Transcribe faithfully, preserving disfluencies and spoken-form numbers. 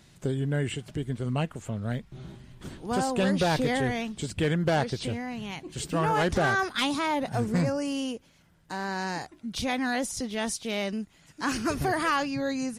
that you know you should speak into the microphone, right? Well, just getting we're back sharing. At you. Just getting back we're at you. Sharing it. Just throwing you know it right what, Tom, back. I had a really uh, generous suggestion uh, for how you were using